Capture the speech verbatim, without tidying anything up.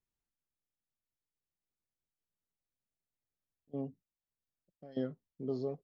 مم. ايوه بالظبط.